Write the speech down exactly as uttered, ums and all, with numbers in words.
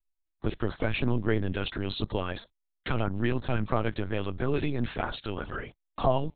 With professional-grade industrial supplies, count on real-time product availability and fast delivery. Call